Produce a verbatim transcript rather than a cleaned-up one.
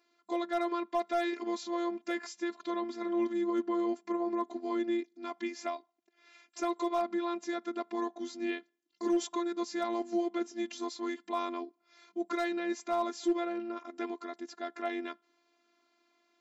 Kolega Roman Pataj vo svojom texte, v ktorom zhrnul vývoj bojov v prvom roku vojny, napísal: celková bilancia teda po roku znie: Rusko nedosiahlo vôbec nič zo svojich plánov. Ukrajina je stále suverénna a demokratická krajina.